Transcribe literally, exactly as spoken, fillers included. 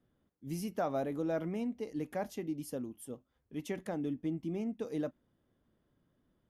Visitava regolarmente le carceri di Saluzzo, ricercando il pentimento e la